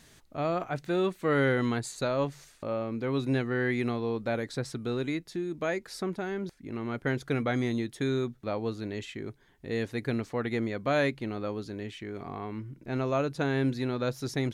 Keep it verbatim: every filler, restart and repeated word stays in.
Uh, I feel for myself, um, there was never, you know, that accessibility to bikes sometimes. You know, my parents couldn't buy me a new tube. That was an issue. If they couldn't afford to get me a bike, you know, that was an issue. Um, and a lot of times, you know, that's the same